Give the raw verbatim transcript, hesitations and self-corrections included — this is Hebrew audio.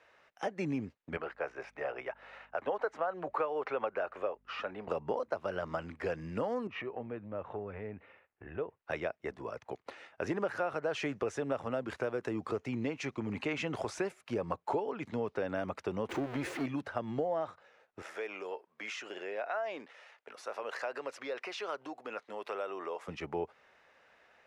עדינים במרכז שדה הראייה. התנועות עצמן מוכרות למדע כבר שנים רבות, אבל המנגנון שעומד מאחוריהן לא היה ידוע עד כה. אז הנה מחקר חדש שהתפרסם לאחרונה בכתב העת היוקרתי Nature Communication חושף כי המקור לתנועות העיניים הקטנות הוא בפעילות המוח ולא בשרירי העין. בנוסף, המחקר גם מצביע על קשר הדוק בין התנועות הללו לאופן שבו